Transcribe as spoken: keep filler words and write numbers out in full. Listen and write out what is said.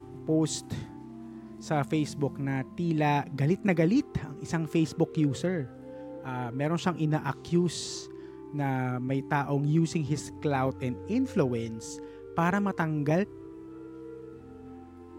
post sa Facebook na tila galit na galit ang isang Facebook user. Uh, meron siyang ina-accuse na may taong using his clout and influence para matanggal